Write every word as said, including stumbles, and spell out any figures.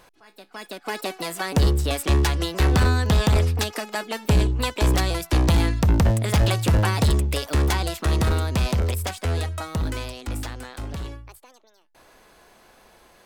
Хватит, хватит, хватит мне звонить, если поменял номер. Никогда в любви не признаюсь тебе. Заключу пари, ты удалишь мой номер. Представь, что я помер или сама умри. Отстань от меня.